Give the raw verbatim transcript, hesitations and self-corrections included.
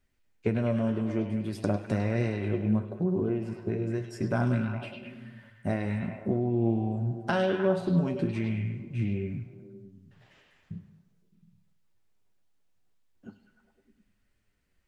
Querendo ou não, ali um joguinho de estratégia, alguma coisa, você exercita a mente. É, o... Ah, eu gosto muito de, de...